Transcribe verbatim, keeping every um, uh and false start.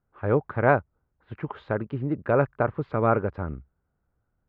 ہیو کھرا ژٕ چھُکھ سڑکہِ ہٕنٛدِ غلط طرفہٕ سوار گژھان۔